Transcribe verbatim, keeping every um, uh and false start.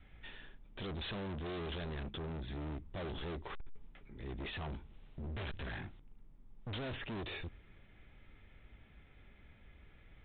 Tradução de Jânio Antunes e Paulo Rego, edição Bertrand. Já a seguir,